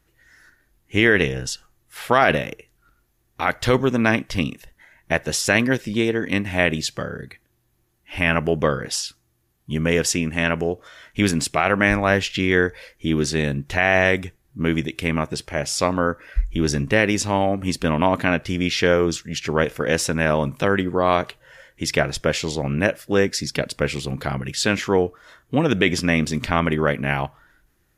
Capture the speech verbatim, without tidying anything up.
Here it is. Friday, October the nineteenth, at the Sanger Theater in Hattiesburg. Hannibal Buress. You may have seen Hannibal. He was in Spider-Man last year. He was in Tag, movie that came out this past summer. He was in Daddy's Home. He's been on all kind of T V shows. Used to write for S N L and thirty Rock. He's got specials on Netflix. He's got specials on Comedy Central. One of the biggest names in comedy right now.